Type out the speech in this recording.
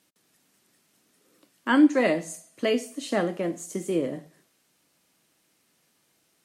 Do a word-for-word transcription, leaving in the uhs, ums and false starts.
Andreas placed the shell against his ear.